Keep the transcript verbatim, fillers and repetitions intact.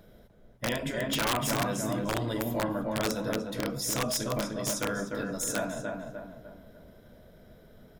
Andrew Johnson is the only former president to have subsequently served in the Senate.